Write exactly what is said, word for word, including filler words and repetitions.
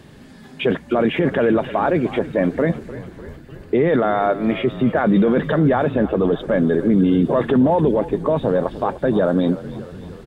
la ricerca dell'affare che c'è sempre e la necessità di dover cambiare senza dover spendere, quindi in qualche modo qualche cosa verrà fatta chiaramente.